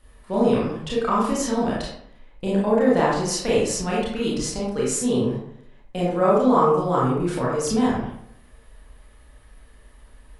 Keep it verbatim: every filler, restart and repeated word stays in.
William took off his helmet in order that his face might be distinctly seen, and rode along the line before his men.